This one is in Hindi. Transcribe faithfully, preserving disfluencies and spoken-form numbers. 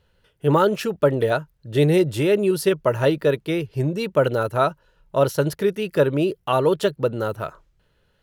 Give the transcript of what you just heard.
हिमांशु पंड्या, जिन्हें जेएनयू से पढ़ाई करके, हिंदी पढ़ना था, और संस्कृति कर्मी आलोचक बनना था